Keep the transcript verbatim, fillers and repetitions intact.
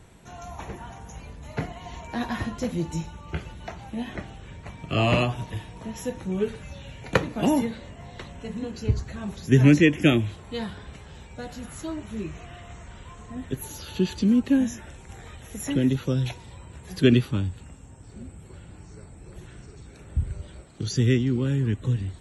Ah, ah, David. Ja. Ah. Dat is så cool. Det er oh. Still. They've not yet come to They've not yet come? Yeah. But it's so big. Huh? It's fifty meters? It's twenty-five. It's twenty-five. You say, hey, you, why are you recording?